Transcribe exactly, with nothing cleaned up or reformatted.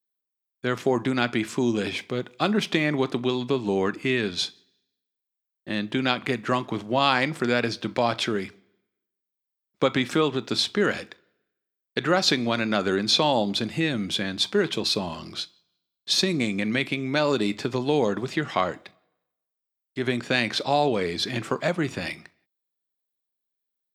Therefore do not be foolish, but understand what the will of the Lord is. And do not get drunk with wine, for that is debauchery, but be filled with the Spirit, addressing one another in psalms and hymns and spiritual songs, singing and making melody to the Lord with your heart, giving thanks always and for everything